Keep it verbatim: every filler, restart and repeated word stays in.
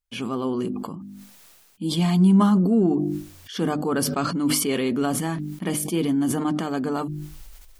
сдерживала улыбку. «Я не могу!» Широко распахнув серые глаза, растерянно замотала головой.